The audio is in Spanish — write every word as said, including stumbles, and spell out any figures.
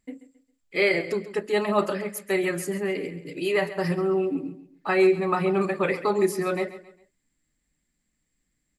Eh, tú que tienes otras experiencias de, de vida, estás en un país, me imagino, en mejores condiciones.